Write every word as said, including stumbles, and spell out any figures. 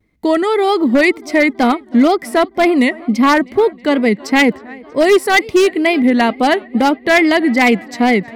कोनो रोग होइत छै तऽ लोकसभ पहिने झाड़ फूँक करबैत छथि, ओहिसँ ठीक नहि भेला पर डॉक्टर लग जाइत छथि।